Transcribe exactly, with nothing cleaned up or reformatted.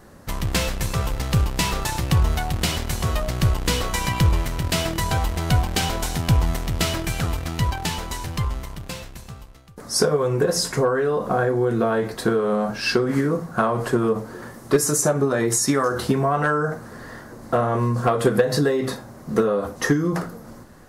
So in this tutorial I would like to show you how to disassemble a C R T monitor, um, how to ventilate the tube,